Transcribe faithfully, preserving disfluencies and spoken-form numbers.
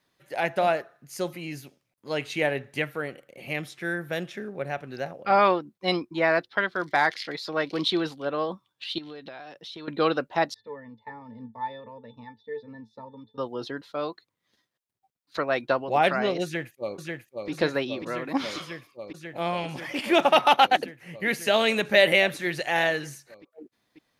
I thought Sylphie's like she had a different hamster venture. What happened to that one? Oh, and yeah, that's part of her backstory. So like when she was little, she would uh, she would go to the pet store in town and buy out all the hamsters and then sell them to the lizard folk for like double Why the price. Why the lizard folk? Lizard folk. Because lizard they folk. eat rodents. Lizard folk. Lizard folk. Oh my god! You're selling the pet hamsters as